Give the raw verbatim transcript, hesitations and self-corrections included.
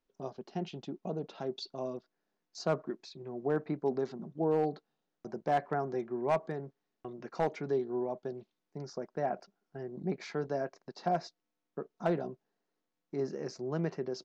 of attention to other types of subgroups, you know, where people live in the world, the background they grew up in, um, the culture they grew up in, things like that, and make sure that the test item is as limited as